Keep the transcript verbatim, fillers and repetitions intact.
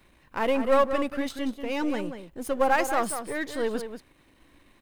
I didn't grow up in a Christian family. And so what I saw spiritually was